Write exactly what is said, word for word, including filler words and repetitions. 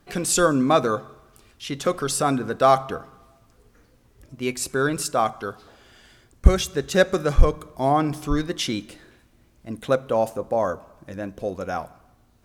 concerned mother, she took her son to the doctor. The experienced doctor pushed the tip of the hook on through the cheek and clipped off the barb and then pulled it out.